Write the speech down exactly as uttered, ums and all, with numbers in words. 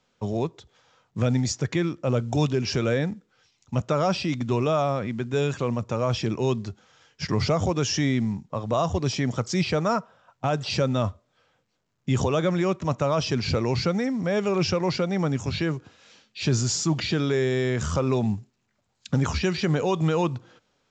ואני מסתכל על הגודל שלהן, מטרה שהיא גדולה, היא בדרך כלל מטרה של עוד שלושה חודשים, ארבעה חודשים, חצי שנה, עד שנה. היא יכולה גם להיות מטרה של שלוש שנים, מעבר לשלוש שנים אני חושב שזה סוג של uh, חלום. אני חושב שמאוד מאוד